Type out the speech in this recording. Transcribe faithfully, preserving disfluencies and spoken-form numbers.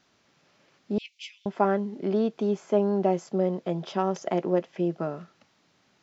Yip Cheong Fun Lee Ti Seng Desmond and Charles Edward Faber